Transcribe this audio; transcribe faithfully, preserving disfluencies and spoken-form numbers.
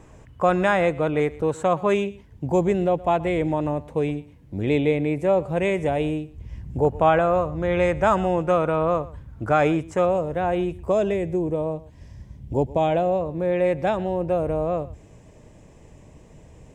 कन्याए गले तोष होई गोविंद पादे मन थोई मिलिले निज घरे जाई गोपाल मिले दामोदर गाई चराई कले दूर गोपाल मिले दामोदर